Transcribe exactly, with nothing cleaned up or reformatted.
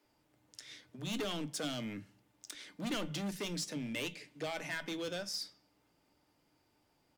We don't, um, we don't do things to make God happy with us.